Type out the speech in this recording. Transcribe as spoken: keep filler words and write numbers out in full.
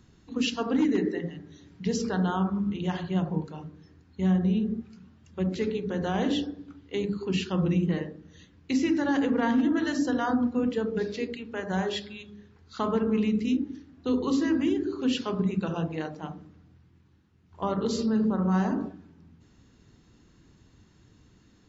खुशखबरी देते हैं जिसका नाम याह्या होगा, यानी बच्चे की पैदाइश एक खुशखबरी है। इसी तरह इब्राहिम अलैहिस्सलाम को जब बच्चे की पैदाइश की खबर मिली थी तो उसे भी खुशखबरी कहा गया था, और उसमें फरमाया